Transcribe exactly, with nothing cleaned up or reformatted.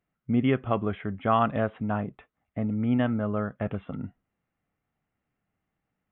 Media publisher John S. Knight and Mina Miller Edison.